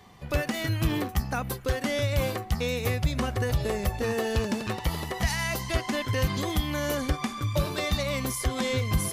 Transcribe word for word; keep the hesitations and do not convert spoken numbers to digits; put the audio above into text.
පරෙන් තප්පරේ ඒවි මතකට තෑග්ගකට දුන්න ඔබේ ලෙන්සුවේ